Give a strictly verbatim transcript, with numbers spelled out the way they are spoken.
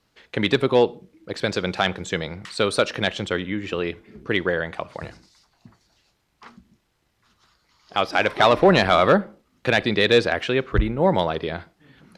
can be difficult, expensive, and time-consuming, so such connections are usually pretty rare in California. Outside of California, however, connecting data is actually a pretty normal idea.